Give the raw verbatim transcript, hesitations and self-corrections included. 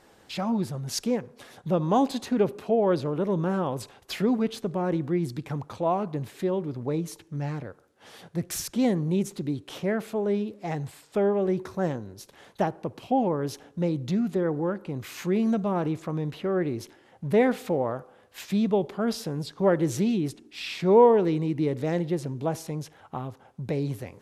shows on the skin. The multitude of pores or little mouths through which the body breathes become clogged and filled with waste matter. The skin needs to be carefully and thoroughly cleansed, that the pores may do their work in freeing the body from impurities. Therefore, feeble persons who are diseased surely need the advantages and blessings of bathing.